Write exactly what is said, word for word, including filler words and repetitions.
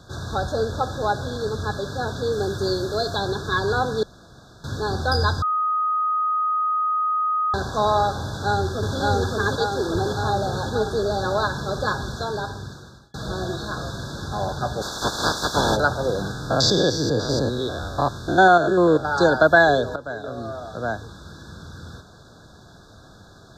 ขอเชิญครอบครัวพี่นะคะไปเที่ยวที่เมืองจีนด้วยกันนะคะล่องเรือต้อนรับพอคนที่มาไปถึงเมืองไทยแล้วเมืองจีนแล้วอ่ะเขาจะต้อนรับค่ะอ๋อครับผมรับครับผม那就见了，拜拜，拜拜，嗯，拜拜。